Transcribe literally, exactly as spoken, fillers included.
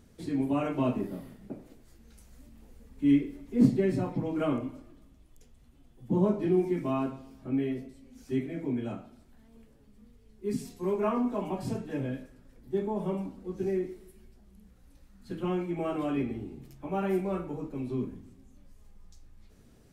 से मुबारकबाद देता हूं कि इस जैसा प्रोग्राम बहुत दिनों के बाद हमें देखने को मिला। इस प्रोग्राम का मकसद जो है, देखो हम उतने स्ट्रांग ईमान वाले नहीं हैं, हमारा ईमान बहुत कमजोर है।